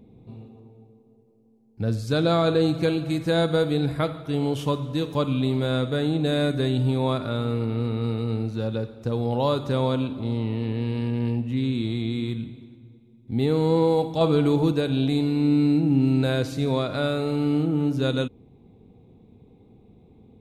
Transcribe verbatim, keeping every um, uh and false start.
نزل عليك الكتاب بالحق مصدقا لما بين يديه وأنزل التوراة والإنجيل من قبل هدى للناس وأنزل